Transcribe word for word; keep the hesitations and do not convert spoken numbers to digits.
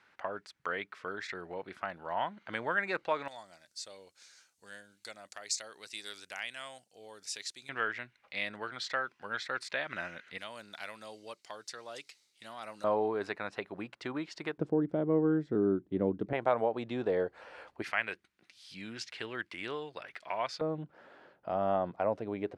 parts break first or what we find wrong. I mean, we're going to get plugging along on it. So we're going to probably start with either the dyno or the six-speed conversion, and we're going to start we're going to start stabbing at it, you know, and I don't know what parts are like. You know, I don't know, is it going to take a week, two weeks to get the forty-five overs? Or, you know, depending upon what we do there, we find a used killer deal, like, awesome. Um, I don't think we get the